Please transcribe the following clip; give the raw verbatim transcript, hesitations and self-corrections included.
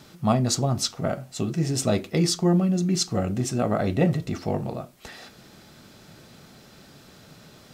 minus one square. So this is like a square minus b square. This is our identity formula.